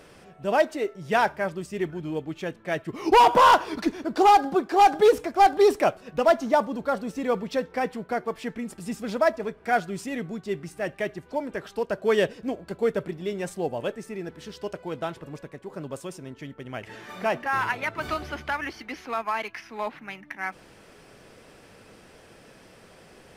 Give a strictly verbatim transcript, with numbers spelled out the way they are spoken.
Давайте я каждую серию буду обучать Катю. Опа! Клад... Кладбиска, кладбиска! Давайте я буду каждую серию обучать Катю, как вообще, в принципе, здесь выживать, а вы каждую серию будете объяснять Кате в комментах, что такое, ну, какое-то определение слова. В этой серии напиши, что такое данж, потому что Катюха, ну, басосина, ничего не понимает. Кать... Да, а я потом составлю себе словарик слов Майнкрафт.